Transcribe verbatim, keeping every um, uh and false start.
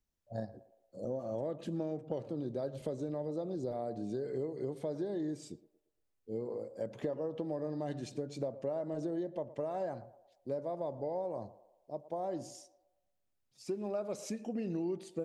É uma ótima oportunidade de fazer novas amizades. Eu, eu, eu fazia isso. Eu, é porque agora eu estou morando mais distante da praia, mas eu ia para a praia, levava a bola. Rapaz, você não leva cinco minutos para